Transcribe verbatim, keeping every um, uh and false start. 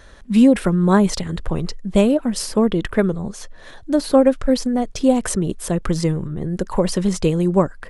Viewed from my standpoint, they are sordid criminals, the sort of person that T X meets, I presume, in the course of his daily work.